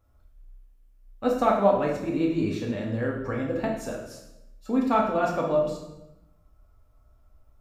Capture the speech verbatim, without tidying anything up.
Let's talk about Lightspeed Aviation and their brand of headsets. So we've talked the last couple episodes